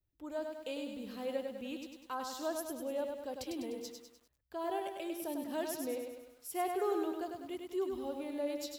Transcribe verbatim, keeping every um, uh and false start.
पुरक एहि बिहाड़िक बीच आश्वस्त होयब कठिन अछि, कारण एहि संघर्षमे सैकड़ों लोकक मृत्यु भऽ गेल अछि।